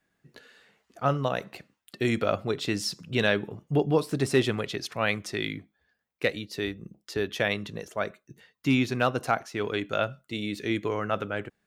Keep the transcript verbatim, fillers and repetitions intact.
Unlike Uber, which is, you know, what, what's the decision which it's trying to get you to to change? And it's like, do you use another taxi or Uber? Do you use Uber or another mode of